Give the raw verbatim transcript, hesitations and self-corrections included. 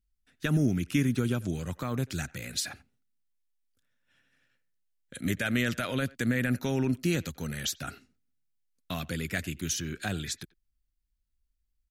ja muumikirjoja vuorokaudet läpeensä. Mitä mieltä olette meidän koulun tietokoneesta? Aapeli Käki kysyy ällisty.